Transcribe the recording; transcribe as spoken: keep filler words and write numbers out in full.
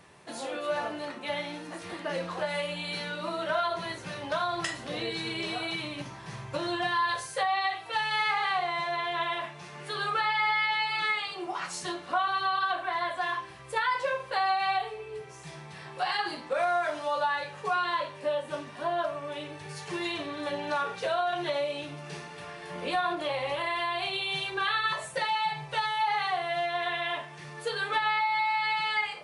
And the games they play, it would always win, always be. But I said fair to the rain, watch the pour as I touch your face. Well, it burned while I cry, cause I'm hurrying, screaming out your name, your name.